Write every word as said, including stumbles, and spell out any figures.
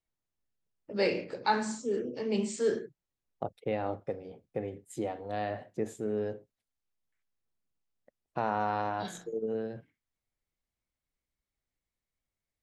对，暗示明示。OK 啊，我跟你跟你讲啊，就是他嗯是